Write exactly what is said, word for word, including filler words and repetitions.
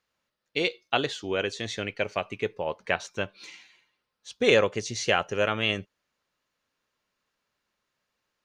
e alle sue recensioni carfatiche podcast. Spero che ci siate veramente